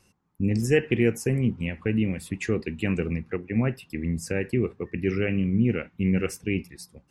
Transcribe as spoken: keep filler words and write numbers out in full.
Нельзя переоценить необходимость учета гендерной проблематики в инициативах по поддержанию мира и миростроительству.